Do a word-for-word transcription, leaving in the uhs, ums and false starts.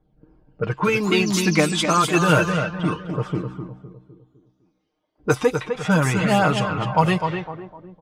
But a queen needs to get started early to look for food. The thick, furry hairs on her body